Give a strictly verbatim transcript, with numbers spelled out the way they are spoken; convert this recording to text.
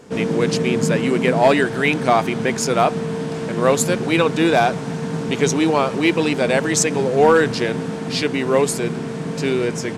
which means that you would get all your green coffee, mix it up, and roast it. We don't do that because we want we believe that every single origin should be roasted to its